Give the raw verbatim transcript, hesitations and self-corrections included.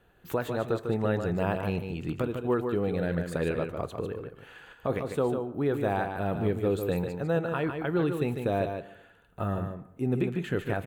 fleshing out those clean lines, and that ain't easy, but it's worth doing, and I'm excited about the possibility of it. Okay, so we have that, uh, we have those things, and then I, I really think that um, in the big picture of Catholic